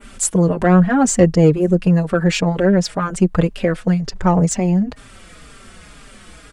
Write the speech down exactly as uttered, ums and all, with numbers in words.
"It's the little brown house," said Davy, looking over her shoulder as Phronsie put it carefully into Polly's hand.